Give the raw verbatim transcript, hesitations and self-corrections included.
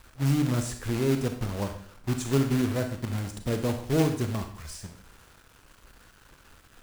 we must create a power which will be recognized by the whole democracy.